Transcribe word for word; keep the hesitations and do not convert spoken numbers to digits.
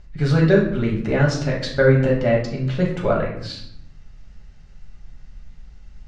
because I don't believe the Aztecs buried their dead in cliff dwellings.